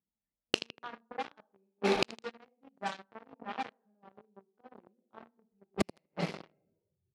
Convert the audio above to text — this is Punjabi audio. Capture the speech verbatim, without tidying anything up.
ਅਨਪੜ੍ਹਾਂ ਅਤੇ ਇੰਟਰਨੈਟ ਦੀ ਜਾਣਕਾਰੀ ਨਾ ਰੱਖਣ ਵਾਲੇ ਲੋਕਾਂ ਲਈ ਅਣਉਪਯੋਗੀ ਹੈ।